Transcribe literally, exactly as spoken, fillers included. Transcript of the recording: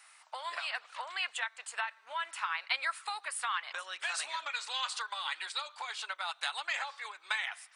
Only, yeah. ob- only objected to that one time, and you're focused on it. Billy this Cunningham. Woman has lost her mind. There's no question about that. Let me help you with math.